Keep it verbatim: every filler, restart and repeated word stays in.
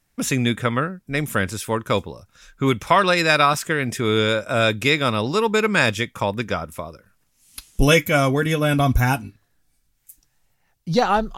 promising newcomer named Francis Ford Coppola, who would parlay that Oscar into a, a gig on a little bit of magic called The Godfather. Blake, uh, where do you land on Patton? Yeah, I'm